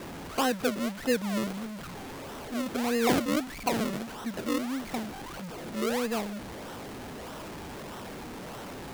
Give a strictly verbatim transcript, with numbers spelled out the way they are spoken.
I believe good man. Even a elaborate fire between his hands, more on.